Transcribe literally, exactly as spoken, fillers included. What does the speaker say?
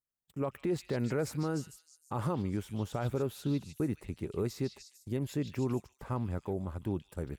لۄکٹِس ٹینڈرس منٛز اہم یُس مسافرو سۭتۍ بٔرِتھ ہیٚکہِ ٲسِتھ، ییٚمہِ سۭتۍ جھوٗلُک تھم ہٮ۪کو محدوٗد تھٲوِتھ۔